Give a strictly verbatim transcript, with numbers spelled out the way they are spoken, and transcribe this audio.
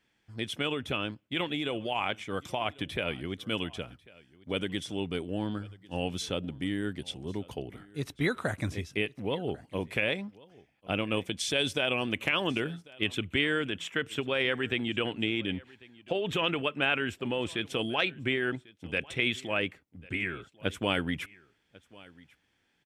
It's Miller time. You don't need a watch or a clock to tell you. It's Miller time. Weather gets a little bit warmer. All of a sudden, the beer gets a little colder. It's beer cracking season. It, it whoa, okay. I don't know if it says that on the calendar. It's a beer that strips away everything you don't need and holds on to what matters the most. It's a light beer that tastes like beer. That's why I reach.